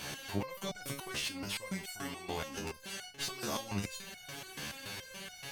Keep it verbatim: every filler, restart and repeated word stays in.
Well, I've got a question that's running through my mind, and something I wanted